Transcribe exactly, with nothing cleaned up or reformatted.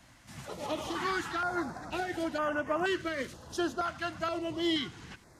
If she goes down, I go down, and believe me, she's not getting down on me.